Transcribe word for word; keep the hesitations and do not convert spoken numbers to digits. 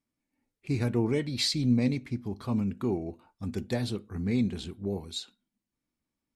He had already seen many people come and go, and the desert remained as it was.